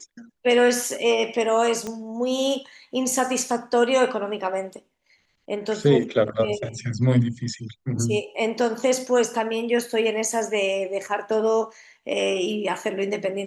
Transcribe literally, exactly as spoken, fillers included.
pero es, eh, pero es muy insatisfactorio económicamente. Entonces, Sí, claro, la eh, docencia es muy difícil. Ujú. sí, entonces pues también yo estoy en esas de dejar todo eh, y hacerlo independiente.